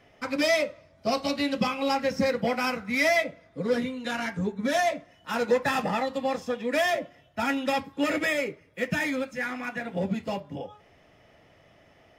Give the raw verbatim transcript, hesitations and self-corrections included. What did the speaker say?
থাকবে ততদিন বাংলাদেশের বর্ডার দিয়ে রোহিঙ্গারা ঢুকবে আর গোটা ভারতবর্ষ জুড়ে তাণ্ডব করবে। এটাই হচ্ছে আমাদের ভবিতব্য।